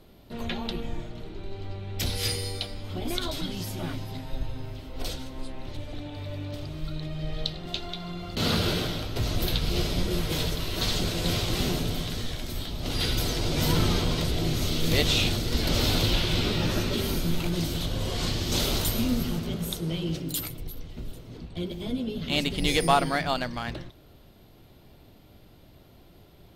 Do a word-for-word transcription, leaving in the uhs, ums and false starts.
Bitch. Andy, can you get bottom right? Oh, never mind.